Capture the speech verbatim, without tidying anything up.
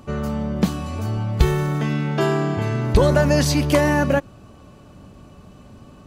Toda vez que quebra